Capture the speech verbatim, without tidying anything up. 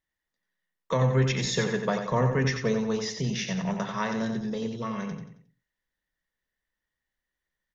Gurbridge is served by Gurbridge railway station on the Highland Main Line.